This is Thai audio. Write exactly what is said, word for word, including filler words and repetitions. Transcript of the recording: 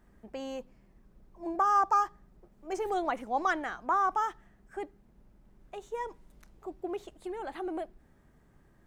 ปีมึงบ้าปะไม่ใช่มึงหมายถึงว่ามันอะบ้าปะคือไอ้เหี้ยกูกูไม่คิดไม่ออกแล้วทำไมมึง